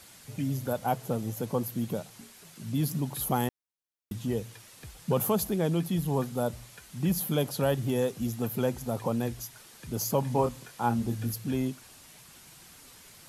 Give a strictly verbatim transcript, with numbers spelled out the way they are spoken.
piece that acts as the second speaker. This looks fine here. But first thing I noticed was that this flex right here is the flex that connects the subboard and the display